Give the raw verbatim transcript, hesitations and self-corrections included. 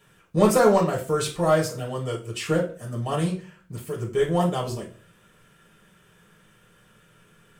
Once I won my first prize and I won the, the trip and the money, the, for the big one, I was like,